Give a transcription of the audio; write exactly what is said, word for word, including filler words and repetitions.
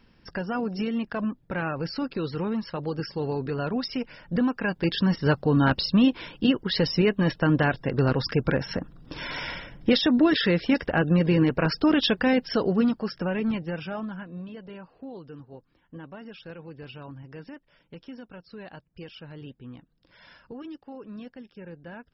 сказаў удзельнікам пра высокі ўзровень свабоды слова ў Беларусі, дэмакратычнасць закону аб СМІ і ўсесветныя стандарты беларускай прэсы. Яшчэ большы эфект ад медыйнай прасторы чакаецца ў выніку стварэння дзяржаўнага медыяхолдынгу на базе шэрагу дзяржаўных газет, які запрацуе ад першага ліпеня. У выніку некалькі рэдакцый